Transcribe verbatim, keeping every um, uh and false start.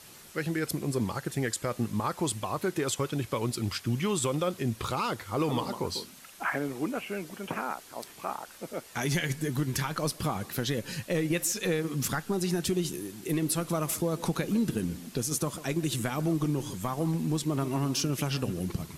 Sprechen wir jetzt mit unserem Marketing-Experten Markus Bartelt. Der ist heute nicht bei uns im Studio, sondern in Prag. Hallo, Hallo Markus. Markus. Einen wunderschönen guten Tag aus Prag. Ah, ja, guten Tag aus Prag, verstehe. Äh, jetzt äh, fragt man sich natürlich, in dem Zeug war doch vorher Kokain drin. Das ist doch eigentlich Werbung genug. Warum muss man dann auch noch eine schöne Flasche drumherum packen?